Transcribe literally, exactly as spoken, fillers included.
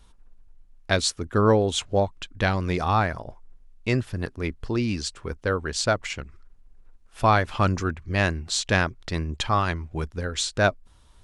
As the girls walked down the aisle, infinitely pleased with their reception, five hundred men stamped in time with their step.